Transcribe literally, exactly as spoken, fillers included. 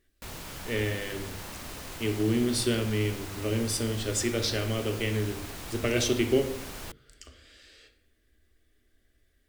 אירועים מסוימים, דברים מסוימים שעשית שאמרת, אוקיי, זה פגש אותי פה.